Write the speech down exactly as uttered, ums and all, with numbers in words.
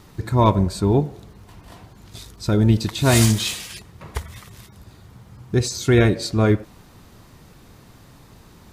the carving saw. So we need to change this three eighths lobe